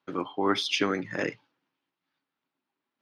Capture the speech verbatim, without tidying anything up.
of a horse chewing hay.